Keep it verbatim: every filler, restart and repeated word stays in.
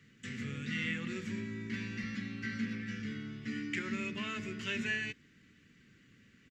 Souvenir de vous, que le brave prévert.